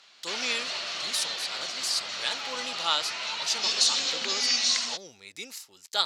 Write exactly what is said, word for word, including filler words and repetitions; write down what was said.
तमीळ ही संवसारांतली सगळ्यांत पोरणी भास अशें म्हाका सांगतकच हांव उमेदीन फुलतां.